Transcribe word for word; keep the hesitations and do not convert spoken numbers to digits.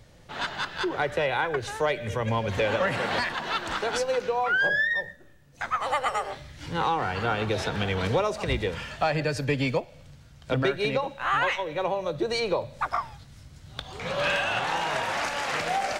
I tell you, I was frightened for a moment there. That was Is that really a dog? Oh, oh. No, all right, all right, you get something anyway. What else can he do? Uh, he does a big eagle. A big eagle? eagle? Oh, oh, you got to hold him up. Do the eagle.